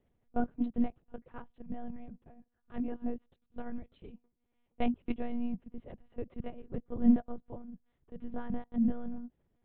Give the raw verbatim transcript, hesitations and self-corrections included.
Welcome to the next podcast of Mailing Rainbow. I'm your host, Lauren Ritchie. Thank you for joining me for this episode today with Belinda Osborne, the designer and milliner.